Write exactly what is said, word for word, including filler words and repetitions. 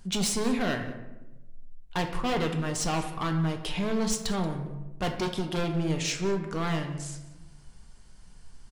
"Did you see her?" I prided myself on my careless tone, but Dickie gave me a shrewd glance.